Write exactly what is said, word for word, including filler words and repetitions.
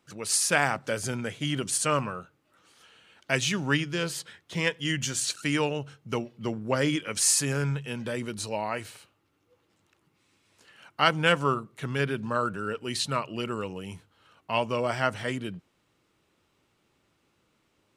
was sapped as in the heat of summer. As you read this, can't you just feel the, the weight of sin in David's life? I've never committed murder, at least not literally, although I have hated